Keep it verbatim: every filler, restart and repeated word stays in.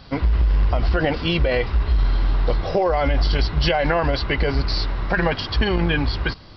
on friggin' eBay. The port on it's just ginormous because it's pretty much tuned and specific.